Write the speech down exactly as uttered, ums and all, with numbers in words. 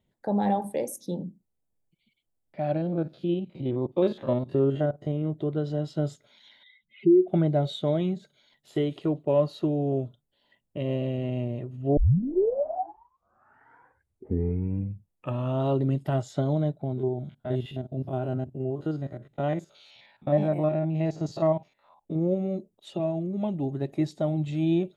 camarão fresquinho. Caramba, que incrível. Pois pronto, eu já tenho todas essas recomendações, sei que eu posso, eh, vou com a alimentação, né, quando a gente já compara, né, com outras, né, capitais. Mas É. agora me resta só um só uma dúvida, a questão de